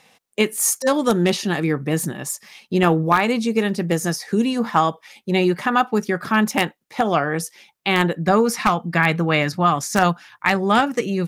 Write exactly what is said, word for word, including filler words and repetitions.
it's still the mission of your business. You know, why did you get into business? Who do you help? You know, you come up with your content pillars and those help guide the way as well. So I love that you've